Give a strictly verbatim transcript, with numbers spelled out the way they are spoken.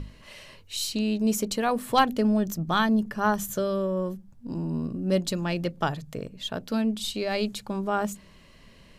și ni se cerau foarte mulți bani ca să mergem mai departe. Și atunci aici cumva